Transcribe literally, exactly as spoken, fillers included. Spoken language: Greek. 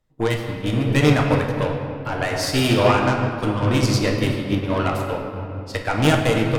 που έχει γίνει δεν είναι αποδεκτό, αλλά εσύ, Ιωάννα, γνωρίζεις γιατί έχει γίνει όλο αυτό. Σε καμία περίπτωση